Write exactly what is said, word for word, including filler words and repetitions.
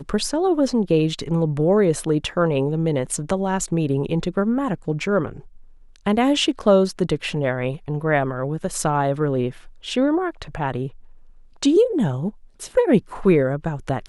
Priscilla was engaged in laboriously turning the minutes of the last meeting into grammatical German, and as she closed the dictionary and grammar with a sigh of relief, she remarked to Patty, "Do you know, it's very queer about that